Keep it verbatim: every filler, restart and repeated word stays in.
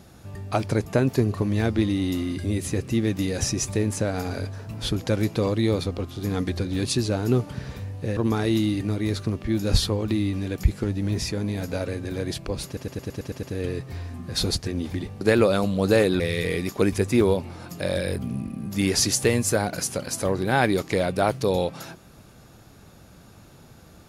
Altrettanto encomiabili iniziative di assistenza sul territorio, soprattutto in ambito diocesano, eh, ormai non riescono più da soli nelle piccole dimensioni a dare delle risposte sostenibili. Il modello è un modello di qualitativo eh, di assistenza stra- straordinario che ha dato